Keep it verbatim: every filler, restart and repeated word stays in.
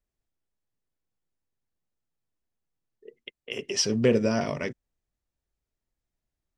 E- Eso es verdad. Ahora